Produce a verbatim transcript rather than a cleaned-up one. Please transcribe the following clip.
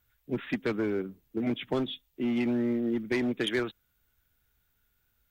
necessita de, de muitos pontos e, e daí muitas vezes